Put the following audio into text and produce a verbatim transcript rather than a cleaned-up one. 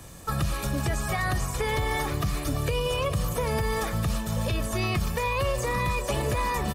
就像是第一次一起飞着。